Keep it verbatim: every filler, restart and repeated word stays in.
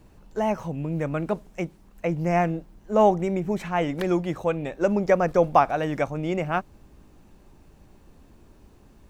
แรกของมึงเดี๋ยวมันก็ไอไอแนนโลกนี้มีผู้ชายอีกไม่รู้กี่คนเนี่ยแล้วมึงจะมาจมปากอะไรอยู่กับคนนี้เนี่ยฮะ